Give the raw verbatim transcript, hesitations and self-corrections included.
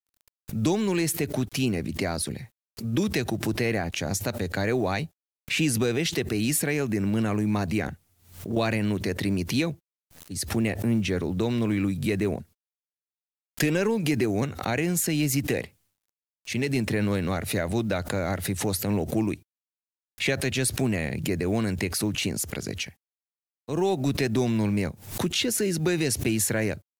Domnul este cu tine, viteazule. Du-te cu puterea aceasta pe care o ai și izbăvește pe Israel din mâna lui Madian. Oare nu te trimit eu? Îi spune îngerul Domnului lui Gedeon. Tânărul Gedeon are însă ezitări. Cine dintre noi nu ar fi avut dacă ar fi fost în locul lui? Și iată ce spune Gedeon în textul cincisprezece. Rogu-te, Domnul meu, cu ce să izbăvesc pe Israel?